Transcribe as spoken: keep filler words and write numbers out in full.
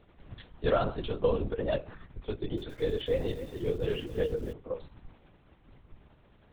Иран сейчас должен принять стратегическое решение и серьезно решить ядерный вопрос.